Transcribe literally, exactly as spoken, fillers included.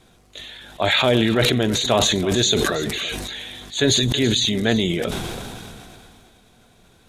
I highly recommend starting with this approach, since it gives you many